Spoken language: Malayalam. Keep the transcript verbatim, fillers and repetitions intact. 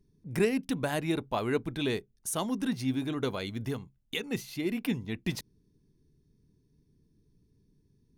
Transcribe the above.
ഗ്രേറ്റ് ബാരിയർ പവിഴപ്പുറ്റിലെ സമുദ്രജീവികളുടെ വൈവിധ്യം എന്നെ ശരിക്കും ഞെട്ടിച്ചു.